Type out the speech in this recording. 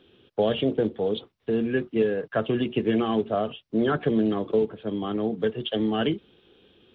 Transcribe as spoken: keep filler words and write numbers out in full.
በዋሽንግተን ፖስት ትልቅ የካቶሊክ የዜና አውታር እኛ ከምናውቀው ከሰማነው በተጨማሪ